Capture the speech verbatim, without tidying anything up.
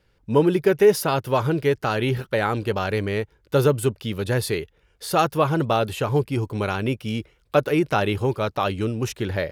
مملکت ساتواہن کے تاریخ قیام کے بارے میں تذبذب کی وجہ سے ساتواہن بادشاہوں کی حکمرانی کی قطعی تاریخوں کا تعین مشکل ہے۔